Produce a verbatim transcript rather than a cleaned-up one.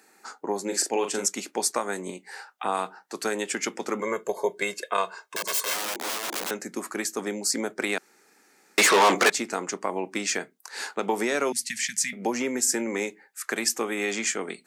rôznych spoločenských postavení. A toto je niečo, čo potrebujeme pochopiť a túto svoju identitu v Kristovi musíme prijať. Rýchlo vám prečítam, čo Pavol píše. Lebo vierou ste všetci Božími synmi v Kristovi Ježišovi.